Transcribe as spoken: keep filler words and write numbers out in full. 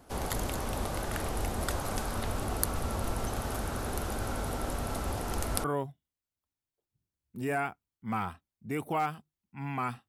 ọrụ ya ma dịkwa mma.